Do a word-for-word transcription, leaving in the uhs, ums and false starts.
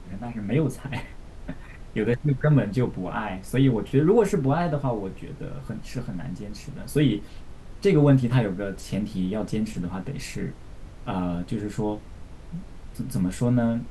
但是没有才，有的就根本就不爱。所以我觉得，如果是不爱的话，我觉得很是很难坚持的。所以这个问题它有个前提，要坚持的话，得是，呃，就是说怎怎么说呢？